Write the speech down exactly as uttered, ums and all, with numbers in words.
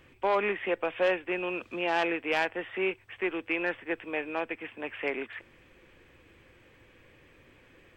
Πόλεις, οι επαφές δίνουν μια άλλη διάθεση στη ρουτίνα, στην καθημερινότητα και στην εξέλιξη.